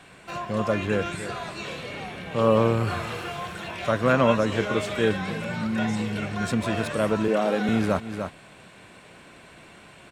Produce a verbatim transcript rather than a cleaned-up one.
No, takže uh, takhle no, takže prostě mm, myslím si, že spravedlivá remíza.